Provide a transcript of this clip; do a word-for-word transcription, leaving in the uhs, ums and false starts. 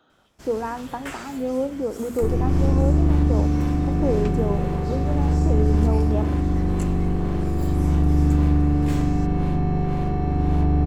kiểu làm tăng ca nhiều hơn, kiểu buổi tối thì làm nhiều hơn, nhưng kiểu không thể kiểu đương nhiên là không thể nhậu nhẹt